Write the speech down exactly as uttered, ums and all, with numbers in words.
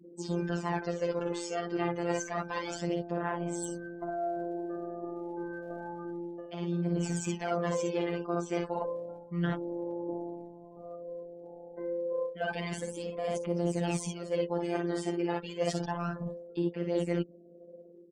Distintos actos de corrupción durante las campañas electorales. ¿El I N E necesita una silla en el Consejo? No. Lo que necesita es que desde los sitios del poder no se dilapide su trabajo, y que desde el